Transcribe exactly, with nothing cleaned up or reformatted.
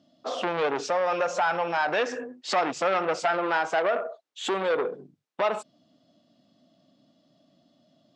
सुमेरु सबैभन्दा सानो महादेश सरी सबैभन्दा सानो महासागर सुमेरु।